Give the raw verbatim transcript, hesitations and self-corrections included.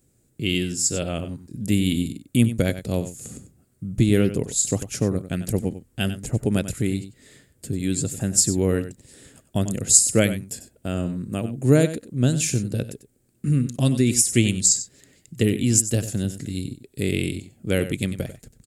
is um, the impact of beard or structural anthropo- anthropometry, to use a fancy word, on your strength. Um, now, Greg mentioned that on the extremes, there is definitely a very big impact.